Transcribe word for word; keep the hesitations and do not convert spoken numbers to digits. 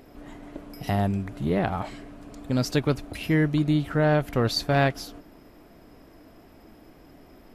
And yeah, gonna stick with pure B D craft or Sphax.